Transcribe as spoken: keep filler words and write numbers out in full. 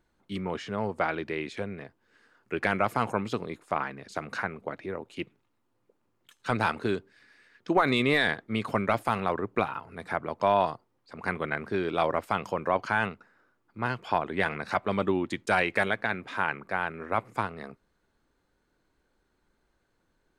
emotional validation เนี่ยหรือการรับฟังความรู้สึกของอีกฝ่ายเนี่ยสำคัญกว่าที่เราคิดคำถามคือทุกวันนี้เนี่ยมีคนรับฟังเราหรือเปล่านะครับแล้วก็สำคัญกว่านั้นคือเรารับฟังคนรอบข้างมากพอหรือยังนะครับเรามาดูจิตใจกันและกันผ่านการรับฟังอย่าง